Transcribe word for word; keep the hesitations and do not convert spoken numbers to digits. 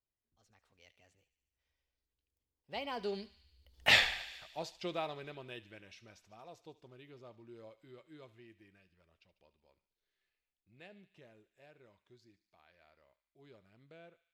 az meg fog érkezni. Wijnaldum... Azt csodálom, hogy nem a negyvenes mezt választottam, mert igazából ő a, ő a, ő a vé dé negyven a csapatban. Nem kell erre a középpályára olyan ember,